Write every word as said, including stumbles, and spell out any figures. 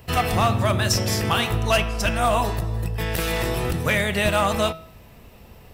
The pogromists might like to know, where did all the